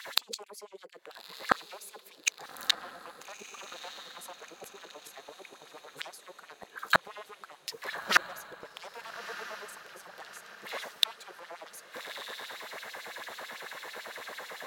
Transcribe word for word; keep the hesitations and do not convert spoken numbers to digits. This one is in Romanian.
și ceruse judecătoare. Citesc serviciu.